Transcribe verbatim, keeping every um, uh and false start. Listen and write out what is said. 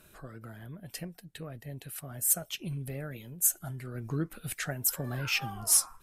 program attempted to identify such invariants under a group of transformations.